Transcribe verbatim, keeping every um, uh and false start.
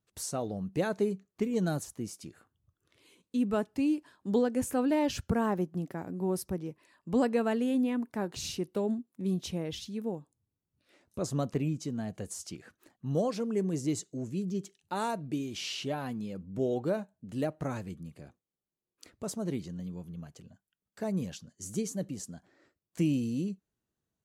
Псалом пятый, тринадцатый стих. «Ибо Ты благословляешь праведника, Господи, благоволением, как щитом венчаешь его». Посмотрите на этот стих. Можем ли мы здесь увидеть обещание Бога для праведника? Посмотрите на него внимательно. Конечно, здесь написано: «Ты